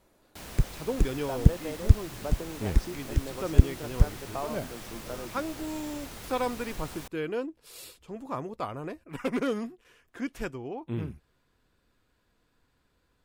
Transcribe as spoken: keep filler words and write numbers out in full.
자동 면역이 네. 집단 면역이 가능하기 때문에 한국 사람들이 봤을 때는 정부가 아무것도 안 하네? 라는 그 태도. 음.